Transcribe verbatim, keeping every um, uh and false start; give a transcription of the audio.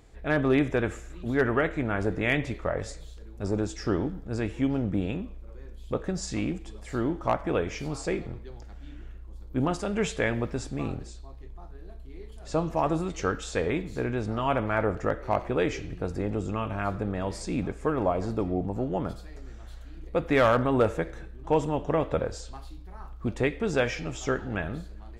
And I believe that if we are to recognize that the Antichrist, as it is true, is a human being, but conceived through copulation with Satan, we must understand what this means. Some fathers of the church say that it is not a matter of direct copulation, because the angels do not have the male seed that fertilizes the womb of a woman, but they are malefic cosmocrotores, who take possession of certain men